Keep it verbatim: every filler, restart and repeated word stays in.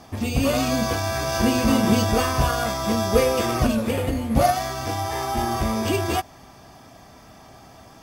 Leaving his life away.